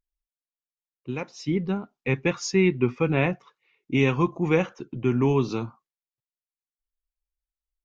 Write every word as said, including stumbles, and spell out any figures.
L'abside est percée de fenêtres et est recouverte de lauzes.